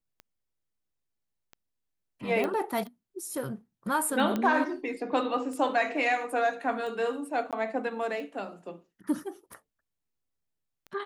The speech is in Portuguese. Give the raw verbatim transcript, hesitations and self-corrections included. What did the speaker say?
E aí? Caramba, tá difícil. Nossa, Não tá não. difícil. Quando você souber quem é, você vai ficar, meu Deus do céu, como é que eu demorei tanto?